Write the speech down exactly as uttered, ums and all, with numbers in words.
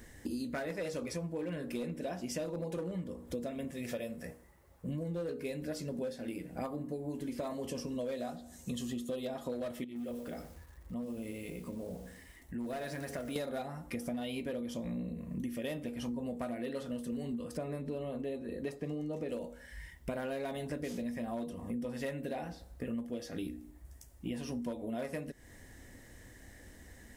Y parece eso, que es un pueblo en el que entras y es algo como otro mundo, totalmente diferente. Un mundo del que entras y no puedes salir. Algo un poco que utilizaba mucho en sus novelas y en sus historias Howard Phillips Lovecraft, ¿no? Eh, como lugares en esta tierra que están ahí pero que son diferentes, que son como paralelos a nuestro mundo. Están dentro de, de, de este mundo pero paralelamente pertenecen a otro. Entonces entras pero no puedes salir. Y eso es un poco, una vez entras